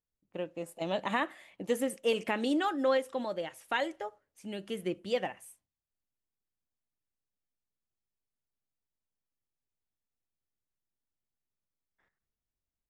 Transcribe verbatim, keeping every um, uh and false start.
Creo que está mal. Ajá. Entonces, el camino no es como de asfalto, sino que es de piedras.